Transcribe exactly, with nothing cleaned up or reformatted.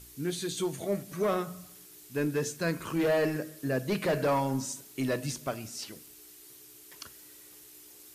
ne se sauveront point d'un destin cruel, la décadence et la disparition.